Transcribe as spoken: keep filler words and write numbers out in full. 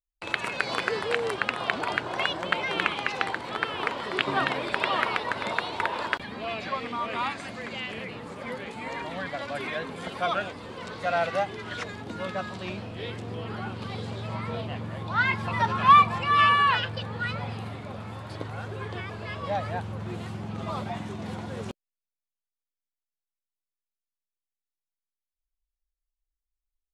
Covered. Get out of that. Still got the lead. Yeah, yeah.